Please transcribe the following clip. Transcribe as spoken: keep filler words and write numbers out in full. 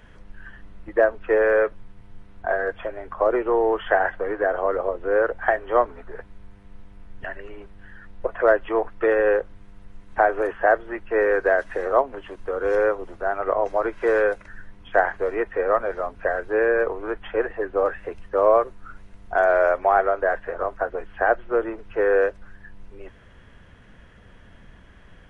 دیدم که چنین کاری رو شهرداری در حال حاضر انجام میده. یعنی با توجه به فضای سبزی که در تهران وجود داره، حدوداً آماری که شهرداری تهران اعلام کرده حدود چهل هزار هکتار ما الان در تهران فضای سبز داریم که